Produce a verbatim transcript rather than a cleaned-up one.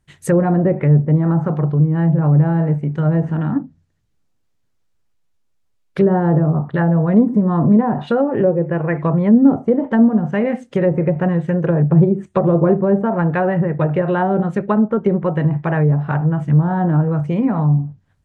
Seguramente que tenía más oportunidades laborales y todo eso, ¿no? Claro, claro, buenísimo. Mira, yo lo que te recomiendo, si él está en Buenos Aires, quiere decir que está en el centro del país, por lo cual podés arrancar desde cualquier lado. No sé cuánto tiempo tenés para viajar, una semana o algo así, o...